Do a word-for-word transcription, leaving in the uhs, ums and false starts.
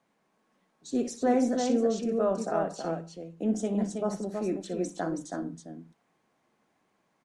She explains that she will divorce Archie, hinting at a possible future with Stanton.